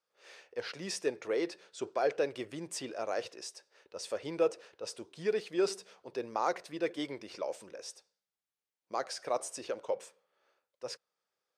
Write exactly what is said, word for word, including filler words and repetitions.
Erschließ den Trade, sobald dein Gewinnziel erreicht ist. Das verhindert, dass du gierig wirst und den Markt wieder gegen dich laufen lässt. Max kratzt sich am Kopf. Das